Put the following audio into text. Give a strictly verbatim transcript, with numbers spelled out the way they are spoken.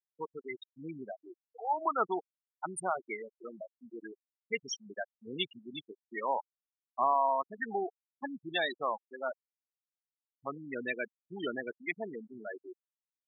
포토의 주인이라고 너무나도 감사하게 그런 말씀들을 해주십니다. 당연히 기분이 좋고요. 어, 사실 뭐 한 분야에서 제가 전 연애가 두 연애가 되게 한 연중 라이브